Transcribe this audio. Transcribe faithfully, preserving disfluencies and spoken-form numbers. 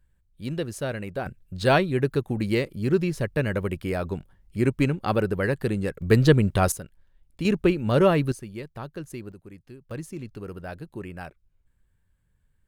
இந்த விசாரணை தான் ஜாய் எடுக்கக்கூடிய இறுதி சட்ட நடவடிக்கையாகும், இருப்பினும் அவரது வழக்கறிஞர் பெஞ்சமின் டாசன், தீர்ப்பை மறுஆய்வு செய்ய தாக்கல் செய்வது குறித்து பரிசீலித்து வருவதாக கூறினார்.